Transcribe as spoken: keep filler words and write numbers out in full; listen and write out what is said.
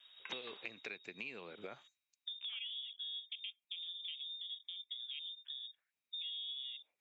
entretenido, ¿verdad?